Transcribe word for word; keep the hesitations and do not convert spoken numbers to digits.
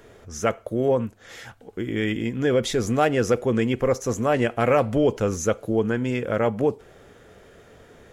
закон, и, ну и вообще знание закона, и не просто знание, а работа с законами, работа